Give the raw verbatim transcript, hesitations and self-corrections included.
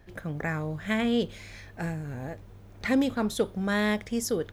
ของเราให้ถ้ามีความสุขมากที่สุด